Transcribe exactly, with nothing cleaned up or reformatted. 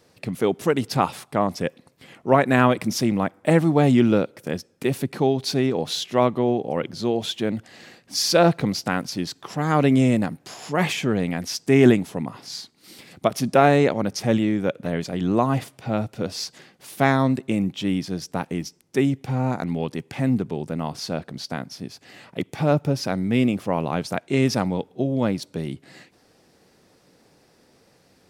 It can feel pretty tough, can't it? Right now, it can seem like everywhere you look, there's difficulty or struggle or exhaustion, circumstances crowding in and pressuring and stealing from us. But today, I want to tell you that there is a life purpose found in Jesus that is deeper and more dependable than our circumstances. A purpose and meaning for our lives that is and will always be